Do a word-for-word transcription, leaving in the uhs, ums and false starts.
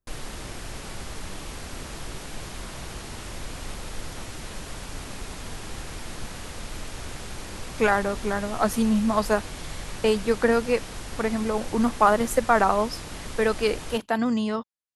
Claro, claro, así mismo, o sea, eh, yo creo que, por ejemplo, unos padres separados, pero que, que están unidos,